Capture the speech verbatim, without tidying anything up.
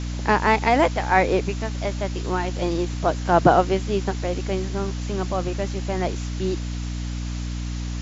I, I I like the R eight because aesthetic wise and it's sports car, but obviously it's not practical in Singapore because you can like speed